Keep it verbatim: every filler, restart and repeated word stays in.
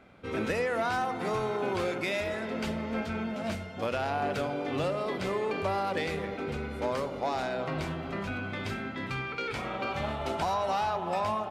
And there I'll go again, but I don't love nobody for a while. All I want